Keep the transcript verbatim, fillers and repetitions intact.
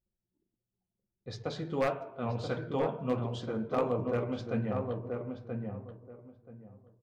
Està situat en el sector nord-occidental del terme Estanyà.